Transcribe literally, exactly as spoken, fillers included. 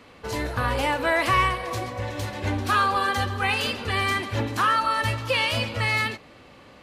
I ever had. I want a brave man. I want a caveman.